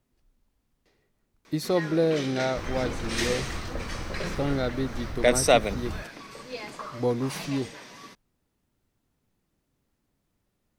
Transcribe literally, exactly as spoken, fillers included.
Isoble nga waziye tanga be di tomate. That's seven. Bolufie.